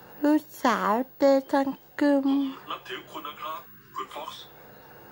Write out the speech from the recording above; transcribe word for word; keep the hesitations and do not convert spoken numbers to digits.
ลูกสาวเตตันกึมนับถือคุณนะครับคุณฟ็อกซ์